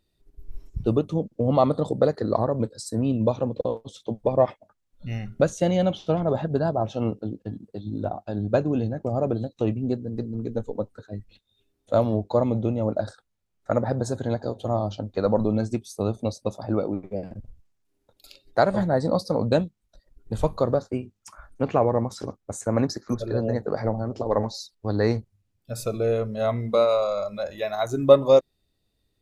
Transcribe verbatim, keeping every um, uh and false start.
طيبتهم. وهم عامه خد بالك العرب متقسمين بحر متوسط وبحر احمر. امم. بس يعني انا بصراحه انا بحب دهب علشان ال- ال- ال- البدو اللي هناك والعرب اللي هناك طيبين جدا جدا جدا فوق ما تتخيل. فاهم؟ وكرم الدنيا والاخره. فانا بحب اسافر هناك قوي بصراحه، عشان كده برضو الناس دي بتستضيفنا استضافه حلوه قوي يعني. انت عارف طب احنا عايزين اصلا قدام نفكر بقى في ايه؟ نطلع بره مصر بقى، بس لما نمسك فلوس كده الدنيا سلام. تبقى حلوه معانا، نطلع بره مصر ولا ايه؟ يا سلام يا عم بقى، ن- يعني عايزين بقى نغير